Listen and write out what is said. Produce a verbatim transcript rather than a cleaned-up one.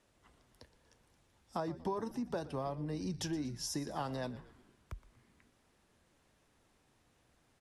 Ai bwrdd i bedwar neu i dri sydd angen?